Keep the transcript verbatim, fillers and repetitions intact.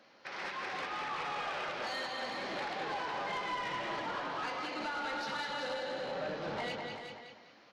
I think about my childhood and